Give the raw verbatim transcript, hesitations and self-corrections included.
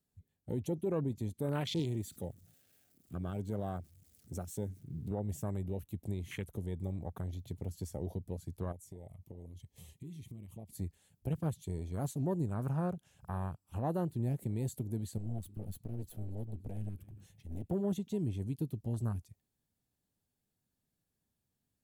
Čo tu robíte? To je naše ihrisko. A Margela zase dvomyselný, dôvtipný, všetko v jednom, okamžite proste sa uchopil situácia a povedal, že Ježišmarja, chlapci, prepáčte, že ja som modný navrhár a hľadám tu nejaké miesto, kde by som mohol spra- spraviť svoju modnú prehľadku. Že nepomôžete mi, že vy to tu poznáte.